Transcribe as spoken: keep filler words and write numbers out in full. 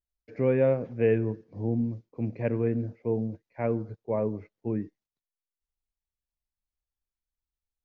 Stroia fyw rhwng cwmcerwyn rhwng cawg gwawr pwyth.